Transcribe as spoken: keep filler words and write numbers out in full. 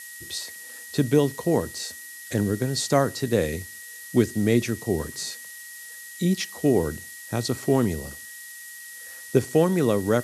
to build chords, and we're going to start today with major chords. Each chord has a formula. The formula represents